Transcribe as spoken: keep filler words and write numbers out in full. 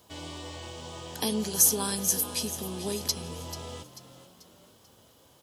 Endless lines of people waiting.